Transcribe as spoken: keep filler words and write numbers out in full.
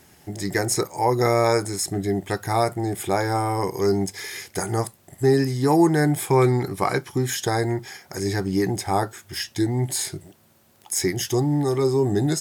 Die ganze Orga, das mit den Plakaten, die Flyer und dann noch Millionen von Wahlprüfsteinen. Also ich habe jeden Tag bestimmt zehn Stunden oder so mindestens